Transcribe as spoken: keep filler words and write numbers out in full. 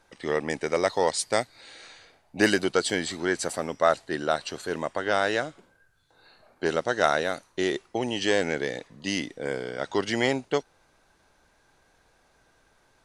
particolarmente dalla costa. Delle dotazioni di sicurezza fanno parte il laccio ferma pagaia per la pagaia e ogni genere di eh, accorgimento